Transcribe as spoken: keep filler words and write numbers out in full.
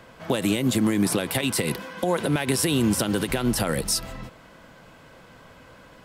where the engine room is located, or at the magazines under the gun turrets.